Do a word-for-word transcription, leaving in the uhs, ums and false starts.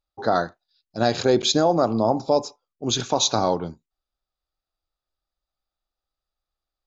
elkaar en hij greep snel naar een handvat om zich vast te houden.